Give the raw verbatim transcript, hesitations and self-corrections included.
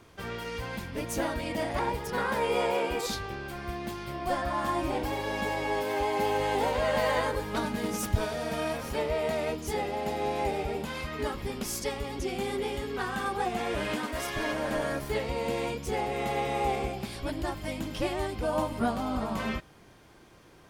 They tell me that at my age, well, I am on this perfect day. Nothing standing in my way on this perfect day when nothing can go wrong.